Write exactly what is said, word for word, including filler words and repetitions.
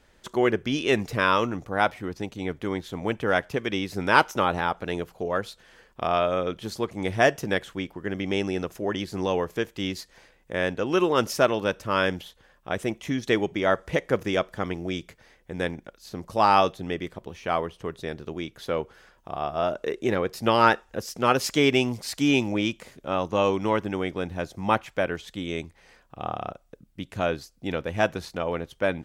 going to be in town, and perhaps you were thinking of doing some winter activities, and that's not happening, of course. Uh, just looking ahead to next week, we're going to be mainly in the forties and lower fifties, and a little unsettled at times. I think Tuesday will be our pick of the upcoming week, and then some clouds and maybe a couple of showers towards the end of the week. So, uh, you know, it's not it's not a skating, skiing week, although northern New England has much better skiing uh, because, you know, they had the snow, and it's been